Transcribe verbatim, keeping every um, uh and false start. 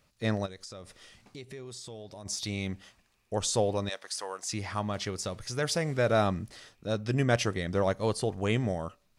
analytics of if it was sold on Steam or sold on the Epic Store and see how much it would sell. Because they're saying that um the, the new Metro game, they're like, oh, it sold way more